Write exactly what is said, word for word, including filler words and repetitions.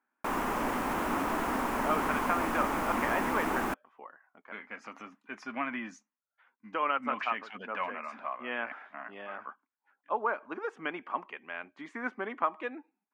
Oh, is that Italian donut? Okay, I knew I'd heard that before. Okay. Okay, so it's, a, it's one of these donuts milkshakes with a donut on top of it. Yeah, okay. All right, yeah. Whatever. Oh, wait, look at this mini pumpkin, man. Do you see this mini pumpkin?